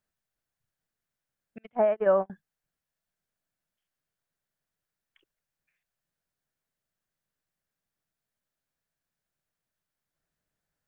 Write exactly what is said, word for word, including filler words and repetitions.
متهيألي اه.